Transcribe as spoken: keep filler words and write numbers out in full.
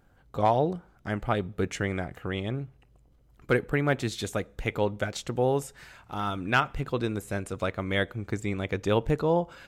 Gol. I'm probably butchering that Korean. But it pretty much is just like pickled vegetables, um, not pickled in the sense of like American cuisine, like a dill pickle,